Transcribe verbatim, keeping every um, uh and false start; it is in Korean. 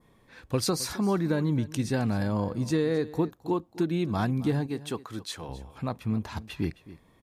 벌써 삼월이라니 믿기지 않아요. 이제 곧 꽃들이 만개하겠죠. 그렇죠. 하나 피면 다 피겠